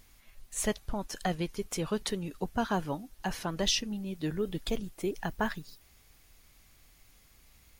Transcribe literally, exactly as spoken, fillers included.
Cette pente avait été retenue auparavant afin d'acheminer de l'eau de qualité à Paris.